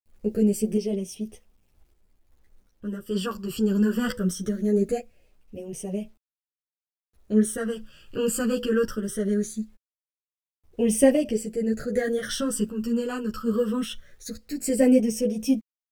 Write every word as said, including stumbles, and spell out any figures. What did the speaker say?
On connaissait déjà la suite. On a fait genre de finir nos verres comme si de rien n'était, mais on le savait. On le savait, et on savait que l'autre le savait aussi. On le savait que c'était notre dernière chance et qu'on tenait là notre revanche sur toutes ces années de solitude